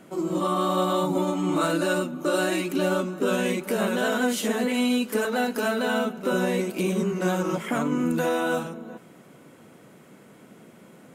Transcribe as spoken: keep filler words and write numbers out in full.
اللهم لبيك لبيك لا شريك لك لبيك إن الحمد